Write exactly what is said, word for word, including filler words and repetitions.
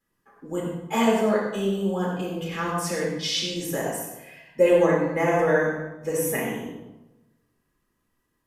Whenever anyone encountered Jesus, they were never the same.